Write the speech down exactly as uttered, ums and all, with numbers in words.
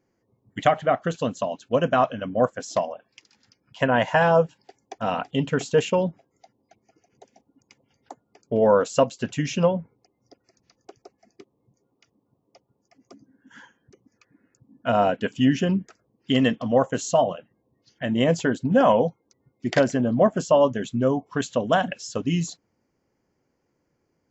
We talked about crystalline solids. What about an amorphous solid? Can I have uh, interstitial or substitutional? Uh, diffusion in an amorphous solid? And the answer is no, because in an amorphous solid there's no crystal lattice. So these